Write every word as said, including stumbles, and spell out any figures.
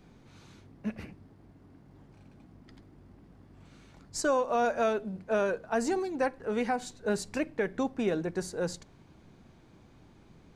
So, uh, uh, uh, assuming that we have st uh, strict uh, two P L, that is uh, st